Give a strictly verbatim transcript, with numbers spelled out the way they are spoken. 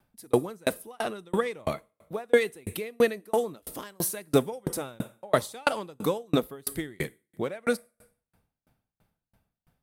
to the ones that fly under the radar. Whether it's a game-winning goal in the final seconds of overtime or a shot on the goal in the first period, whatever the